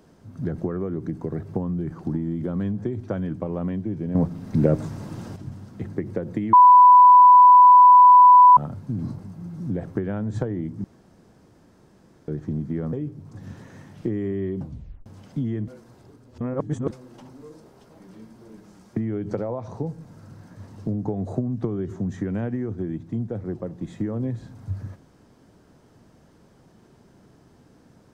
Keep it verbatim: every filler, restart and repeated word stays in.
de acuerdo a lo que corresponde jurídicamente, está en el Parlamento y tenemos la expectativa, la esperanza y definitivamente. Eh, y en periodo de trabajo, un conjunto de funcionarios de distintas reparticiones